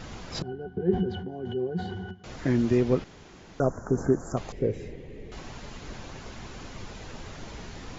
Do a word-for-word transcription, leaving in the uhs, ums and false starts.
Celebrate the small joys and they will up to sweet success.